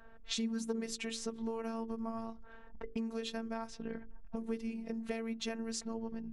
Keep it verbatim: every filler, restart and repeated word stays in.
She was the mistress of Lord Albemarle, the English ambassador, a witty and very generous nobleman.